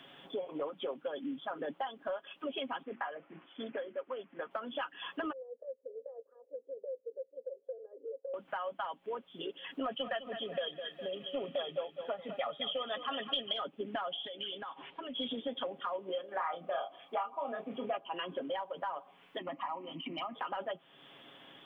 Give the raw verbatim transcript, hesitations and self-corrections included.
就有九个以上的弹壳。那么现场是摆了十七个一个位置的方向。那么呢，在停在它附近的这个计程车呢，也都遭到波及。那么住在附近的民宿的游客是表示说呢，他们并没有听到声音哦，他们其实是从桃园来的，然后呢是住在台南，准备要回到这个桃园去，没有想到在